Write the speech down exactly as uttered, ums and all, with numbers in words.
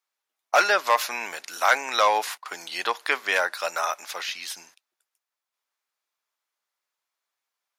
Alle Waffen mit Langlauf können jedoch Gewehrgranaten verschießen.